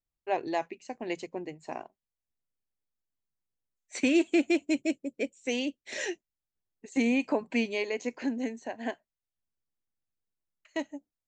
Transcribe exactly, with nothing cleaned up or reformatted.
La, la pizza con leche condensada. Sí, sí, sí, con piña y leche condensada.